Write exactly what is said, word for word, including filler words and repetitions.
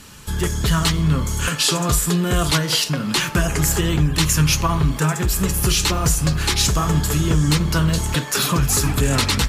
Dir keine Chancen errechnen. Battles gegen dich sind spannend, da gibt's nichts zu spaßen. Spannend wie im Internet getrollt zu werden.